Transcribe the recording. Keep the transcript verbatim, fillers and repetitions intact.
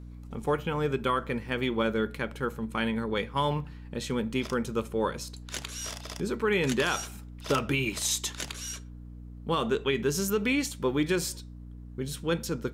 Unfortunately, the dark and heavy weather kept her from finding her way home as she went deeper into the forest. These are pretty in-depth. The Beast. Well, th wait, this is the Beast? But we just, we just went to the